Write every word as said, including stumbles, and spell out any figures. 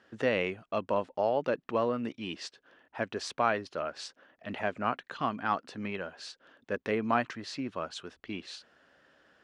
They, above all that dwell in the east, have despised us, and have not come out to meet us, that they might receive us with peace.